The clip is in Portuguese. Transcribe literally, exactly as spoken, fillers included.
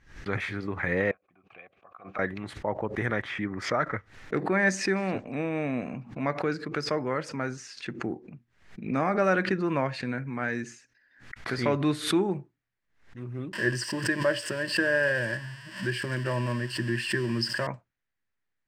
artistas do rap, do trap, pra cantar ali nos palcos alternativos, saca? Eu conheci um, um, uma coisa que o pessoal gosta, mas, tipo, não a galera aqui do norte, né? Mas o pessoal Sim. do sul, uhum. eles curtem bastante, é... deixa eu lembrar o nome aqui do estilo musical.